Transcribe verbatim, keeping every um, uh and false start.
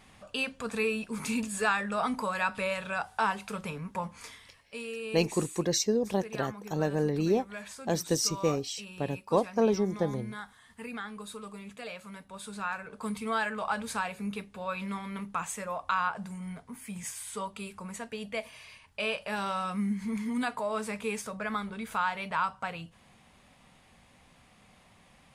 e potrei utilitzar-lo ancora per altro tempo. La incorporació d'un retrat a la galeria es decideix per acord de l'Ajuntament. Rimango solo con il telefono e posso usar, continuarlo ad usare finché poi non passerò ad un fisso, che come sapete è um, una cosa che sto bramando di fare da parecchio.